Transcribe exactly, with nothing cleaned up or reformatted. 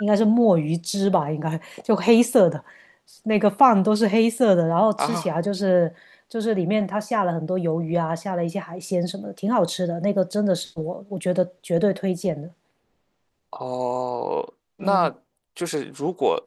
应该是墨鱼汁吧，应该就黑色的，那个饭都是黑色的，然后吃起来啊，就是就是里面它下了很多鱿鱼啊，下了一些海鲜什么的，挺好吃的。那个真的是我我觉得绝对推荐的。哦，那嗯就是如果